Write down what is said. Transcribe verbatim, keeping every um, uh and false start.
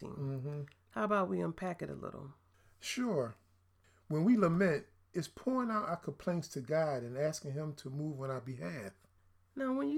Mm-hmm. How about we unpack it a little? Sure. When we lament, it's pouring out our complaints to God and asking him to move on our behalf. Now, when you